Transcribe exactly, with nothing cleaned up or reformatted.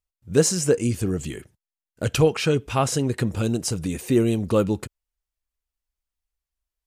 This is the Ether Review, a talk show passing the components of the Ethereum global